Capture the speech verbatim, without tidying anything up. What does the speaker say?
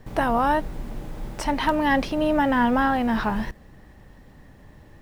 แต่ว่าฉันทำงานที่นี่มานานมากเลยนะคะ